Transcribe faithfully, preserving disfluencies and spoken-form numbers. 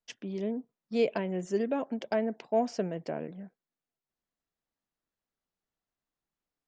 Spielen je eine Silber- und eine Bronzemedaille.